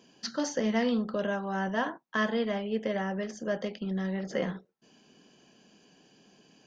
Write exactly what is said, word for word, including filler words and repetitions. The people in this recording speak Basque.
Askoz eraginkorragoa da harrera egitera beltz batekin agertzea.